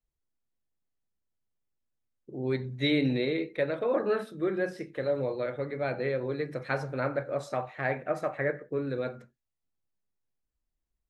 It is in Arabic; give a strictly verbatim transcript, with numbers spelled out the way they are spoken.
والدي ان ايه كان اخوه نفس بيقول نفس الكلام. والله اخوه جه بعد ايه بيقول لي انت تحاسب من عندك اصعب حاجه، اصعب حاجات في كل ماده.